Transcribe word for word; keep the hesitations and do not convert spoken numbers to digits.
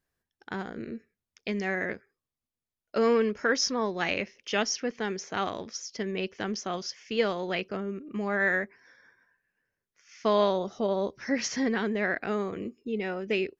um, in their own personal life, just with themselves, to make themselves feel like a more full, whole person on their own. You know, they